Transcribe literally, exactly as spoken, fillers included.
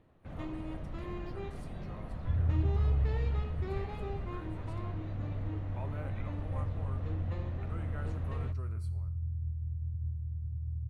All that and a whole lot more. I know you guys are going to enjoy this one.